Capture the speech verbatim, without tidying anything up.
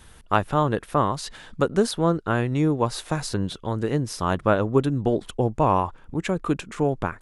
I found it fast, but this one I knew was fastened on the inside by a wooden bolt or bar, which I could draw back.